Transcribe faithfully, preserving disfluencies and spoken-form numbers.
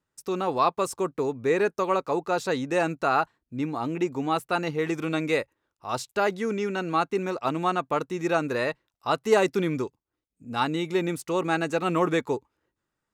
ವಸ್ತುನ ವಾಪಸ್ ಕೊಟ್ಟು ಬೇರೆದ್ ತಗೊಳಕ್ ಅವ್ಕಾಶ ಇದೆ ಅಂತ ನಿಮ್ ಅಂಗ್ಡಿ ಗುಮಾಸ್ತನೇ ಹೇಳಿದ್ರು ನಂಗೆ. ಅಷ್ಟಾಗ್ಯೂ ನೀವ್ ನನ್ ಮಾತಿನ್ಮೇಲ್ ಅನುಮಾನ ಪಡ್ತಿದೀರ ಅಂದ್ರೆ ಅತಿ ಆಯ್ತು ನಿಮ್ದು. ನಾನೀಗ್ಲೇ ನಿಮ್ ಸ್ಟೋರ್ ಮ್ಯಾನೇಜರ್ನ ನೋಡ್ಬೇಕು.